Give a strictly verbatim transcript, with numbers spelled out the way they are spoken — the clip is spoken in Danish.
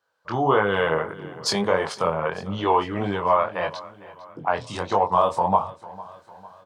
Du øh, tænker efter ni år i Unilever, at ej, de har gjort meget for mig.